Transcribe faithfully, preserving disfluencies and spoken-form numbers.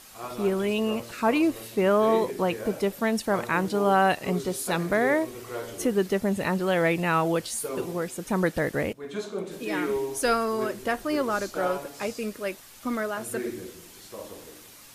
healing. How do you feel like the difference from Angela in December to the difference in Angela right now, which so, we're September third, right? We're just going to yeah. So definitely a lot of growth. I think like from our last episode.